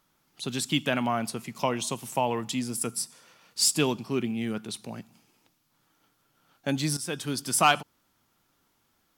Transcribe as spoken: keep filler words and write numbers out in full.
So just keep that in mind. So if you call yourself a follower of Jesus, that's still including you at this point. And Jesus said to his disciples,